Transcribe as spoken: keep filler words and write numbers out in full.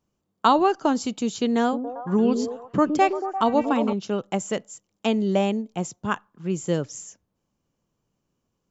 Our constitutional rules protect our financial assets and land as part reserves.